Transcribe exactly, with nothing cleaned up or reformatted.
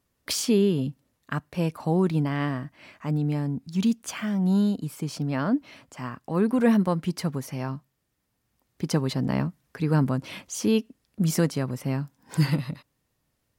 혹시 앞에 거울이나 아니면 유리창이 있으시면 자, 얼굴을 한번 비춰보세요. 비춰보셨나요? 그리고 한번 씩 미소 지어보세요.